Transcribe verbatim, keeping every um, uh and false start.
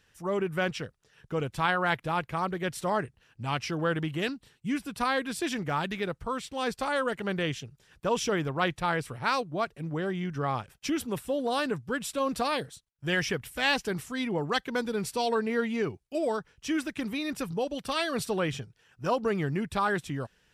road adventure. Go to Tire Rack dot com to get started. Not sure where to begin? Use the Tire Decision Guide to get a personalized tire recommendation. They'll show you the right tires for how, what, and where you drive. Choose from the full line of Bridgestone tires. They're shipped fast and free to a recommended installer near you. Or choose the convenience of mobile tire installation. They'll bring your new tires to your